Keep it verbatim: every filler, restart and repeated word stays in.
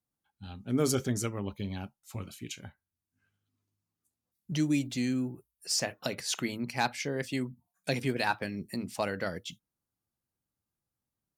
Um, and those are things that we're looking at for the future. Do we do set like screen capture if you like if you have an app in, in Flutter Dart?